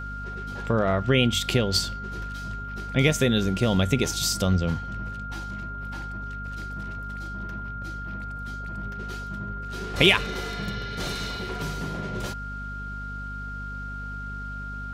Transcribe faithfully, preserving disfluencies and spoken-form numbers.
For uh, ranged kills. I guess that doesn't kill him. I think it just stuns him. Hey, yeah.